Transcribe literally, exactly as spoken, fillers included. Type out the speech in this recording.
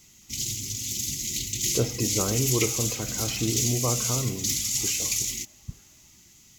Das Design wurde von Takashi Murakami geschaffen.